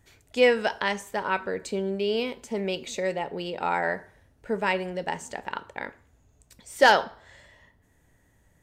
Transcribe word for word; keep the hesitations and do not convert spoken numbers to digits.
give us the opportunity to make sure that we are providing the best stuff out there. So